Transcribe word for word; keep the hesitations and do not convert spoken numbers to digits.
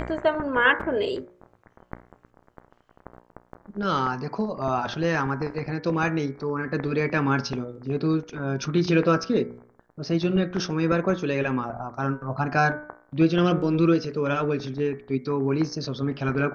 তো তেমন মাঠও নেই। না, দেখো, আহ, আসলে আমাদের এখানে তো মাঠ নেই, তো অনেকটা দূরে একটা মাঠ ছিল। যেহেতু আহ, ছুটি ছিল তো আজকে, তো সেই জন্য একটু সময় বার করে চলে গেলাম। আর- আহ, কারণ ওখানকার দুইজন আমার বন্ধু রয়েছে, তো ওরাও বলছিল যে তুই তো বলিস যে সবসময় খেলাধুলা